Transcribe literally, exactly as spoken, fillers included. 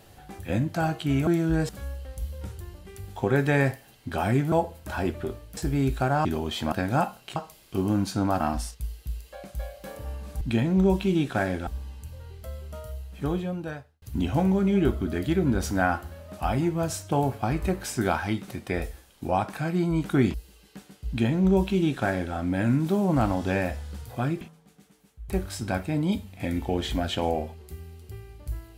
エンターキーを ユーエスビー。これで外部をタイプ ユーエスビー から起動しますが、部分つまます。言語切り替えが標準で日本語入力できるんですが、アイバス と ファイテックス が入ってて分かりにくい。言語切り替えが面倒なので ファイテックス だけに変更しましょう。